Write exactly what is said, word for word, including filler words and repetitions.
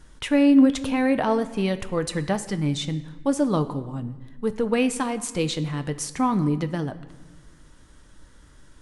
train which carried Alethea towards her destination was a local one, with the wayside station habit strongly developed.